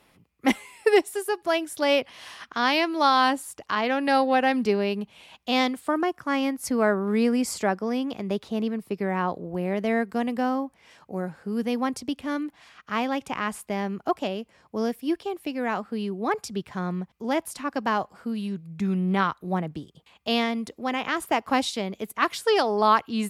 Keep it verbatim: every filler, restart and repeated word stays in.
This is a blank slate. I am lost. I don't know what I'm doing. And for my clients who are really struggling and they can't even figure out where they're going to go or who they want to become, I like to ask them, okay, well, if you can't figure out who you want to become, let's talk about who you do not want to be. And when I ask that question, it's actually a lot easier